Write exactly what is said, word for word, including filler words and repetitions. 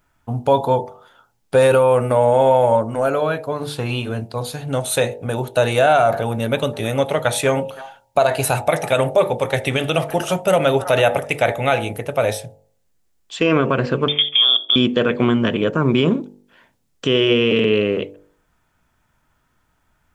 un poco, pero no, no lo he conseguido. Entonces, no sé, me gustaría reunirme contigo en otra ocasión para quizás practicar un poco, porque estoy viendo unos cursos, pero me gustaría practicar con alguien. ¿Qué te parece? Sí, me parece. per- Y te recomendaría también que